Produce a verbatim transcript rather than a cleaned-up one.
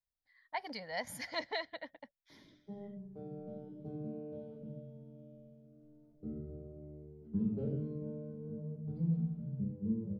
I can do this.